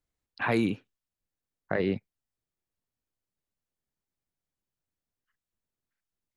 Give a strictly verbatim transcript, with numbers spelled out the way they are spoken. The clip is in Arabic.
حقيقي. حقيقي.